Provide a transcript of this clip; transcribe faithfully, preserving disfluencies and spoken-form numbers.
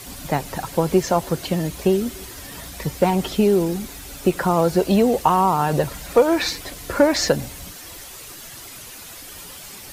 that for this opportunity to thank you, because you are the first person